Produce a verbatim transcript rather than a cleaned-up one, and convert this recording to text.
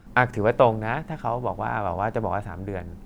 อ่ะถือว่าตรงนะถ้าเขาบอกว่าแบบว่าจะบอกว่าสามเดือน